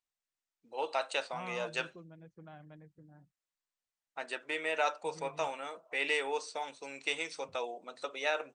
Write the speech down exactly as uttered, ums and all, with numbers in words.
बहुत अच्छा सॉन्ग है हाँ यार। हाँ जब बिल्कुल, मैंने सुना है, मैंने सुना है। हाँ, जब भी मैं रात को जी सोता जी। हूँ ना, पहले वो सॉन्ग सुन के ही सोता हूँ। मतलब यार,